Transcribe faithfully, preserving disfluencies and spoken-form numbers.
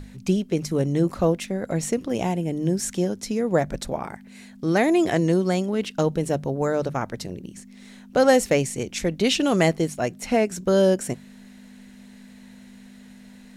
deep into a new culture, or simply adding a new skill to your repertoire. Learning a new language opens up a world of opportunities. But let's face it, traditional methods like textbooks and